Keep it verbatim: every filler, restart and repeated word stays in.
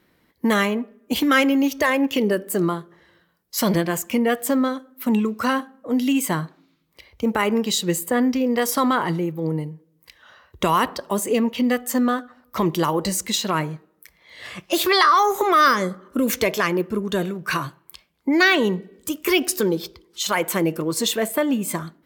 Nein, ich meine nicht dein Kinderzimmer, sondern das Kinderzimmer von Luca und Lisa, den beiden Geschwistern, die in der Sommerallee wohnen. Dort aus ihrem Kinderzimmer kommt lautes Geschrei. »Ich will auch mal«, ruft der kleine Bruder Luca. »Nein, die kriegst du nicht«, schreit seine große Schwester Lisa.